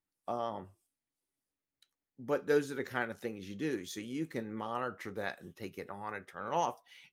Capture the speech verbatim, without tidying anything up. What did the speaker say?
Um, but those are the kind of things you do. So you can monitor that and take it on and turn it off.